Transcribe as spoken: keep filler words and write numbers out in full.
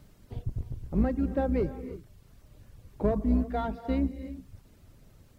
Amaju tabe, kobin kase,